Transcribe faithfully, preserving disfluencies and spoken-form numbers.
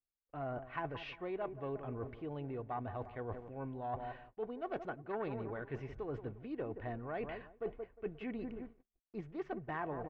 Uh, have a straight-up vote on repealing the Obama healthcare reform law. Well, we know that's not going anywhere because he still has the veto pen, right? But, but Judy, is this a battle